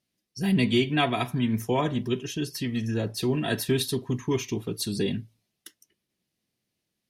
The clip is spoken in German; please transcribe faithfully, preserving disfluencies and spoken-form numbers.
Seine Gegner warfen ihm vor, die britische Zivilisation als höchste Kulturstufe zu sehen.